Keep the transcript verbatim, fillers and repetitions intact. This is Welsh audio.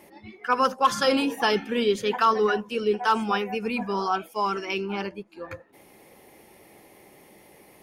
Cafodd gwasanaethau brys eu galw yn dilyn damwain ddifrifol ar ffordd eng Ngheredigion.